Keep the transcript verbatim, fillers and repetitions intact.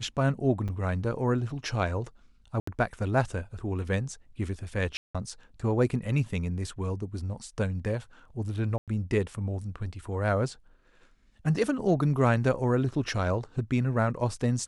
by an organ grinder or a little child, I would back the latter, at all events, give it a fair chance to awaken anything in this world that was not stone-deaf, or that had not been dead for more than twenty-four hours. And if an organ grinder or a little child had been around Ostend's